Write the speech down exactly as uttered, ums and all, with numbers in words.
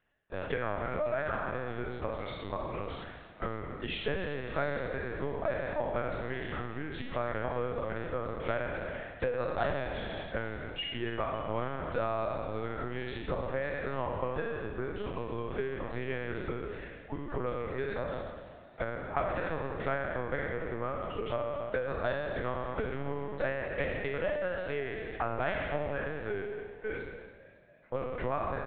Ja, ich stelle die Frage so, wie ist die Frage, das eine Spiel war, da irgendwie doch noch gut oder ist das, hab ich noch eine kleine Wege gemacht, das eine noch allein und war